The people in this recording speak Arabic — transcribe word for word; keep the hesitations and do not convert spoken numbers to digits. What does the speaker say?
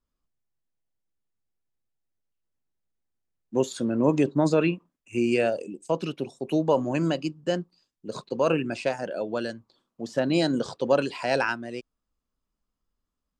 بص، من وجهة نظري هي فترة الخطوبة مهمة جدا لاختبار المشاعر أولا، وثانيا لاختبار الحياة العملية.